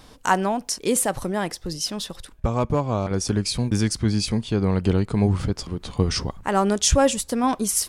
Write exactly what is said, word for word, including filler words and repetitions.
à Nantes et sa première exposition surtout. Par rapport à la sélection des expositions qu'il y a dans la galerie, comment vous faites votre choix ? Alors notre choix justement, il se